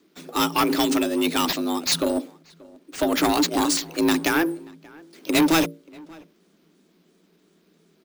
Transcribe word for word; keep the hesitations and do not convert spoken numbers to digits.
I, I'm confident that Newcastle Knights score four tries plus in that game. He then played